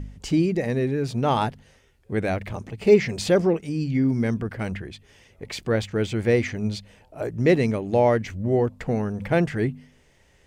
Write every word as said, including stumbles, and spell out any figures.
guaranteed, and it is not without complication. Several E U member countries expressed reservations, admitting a large war-torn country